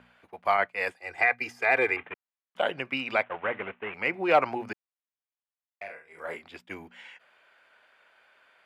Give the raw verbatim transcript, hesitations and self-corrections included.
podcast, and happy Saturday. It's starting to be like a regular thing. Maybe we ought to move this Saturday, right? And just do